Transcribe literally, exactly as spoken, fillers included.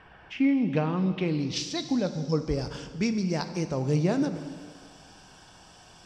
Txingangeli sekulako kolpea bi mila eta hogeian